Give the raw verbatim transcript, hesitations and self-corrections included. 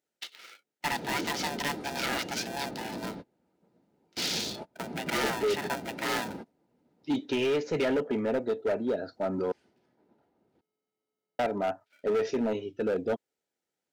para poder concentrarte en el abastecimiento, ¿no? Complicado, es complicado. ¿Y qué sería lo primero que tú harías cuando arma? Es decir, me dijiste lo del dos.